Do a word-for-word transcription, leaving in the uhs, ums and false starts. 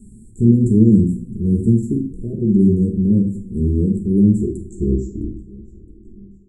Come into range, and I think she probably had enough and went to lunch at the kill sheet.